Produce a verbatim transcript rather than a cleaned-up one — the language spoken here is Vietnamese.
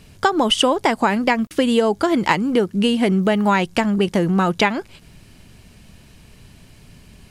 Có một số tài khoản đăng video có hình ảnh được ghi hình bên ngoài căn biệt thự màu trắng.